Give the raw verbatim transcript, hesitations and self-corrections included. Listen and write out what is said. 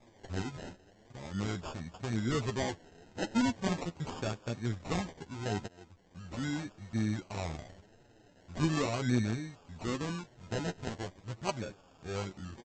mentioned twenty years ago, I came across a cassette that is just labeled D D R. D D R meaning Durban Democratic Republic.